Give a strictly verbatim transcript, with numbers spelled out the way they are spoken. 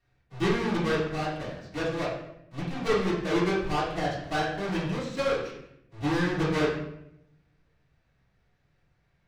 Giving the Great Podcast. Guess what? You can go to your favorite podcast platform and just search Giving the Great.